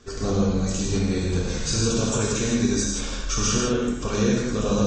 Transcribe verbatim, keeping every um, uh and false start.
Мына кийгенде сиздер тапкыр эткенде шушы проектлар